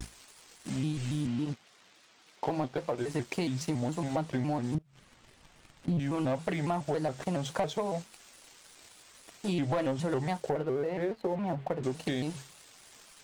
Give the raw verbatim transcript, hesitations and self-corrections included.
¿Y cómo te parece que hicimos un matrimonio? Y una prima fue la que nos casó. Y bueno, solo me acuerdo de eso, me acuerdo que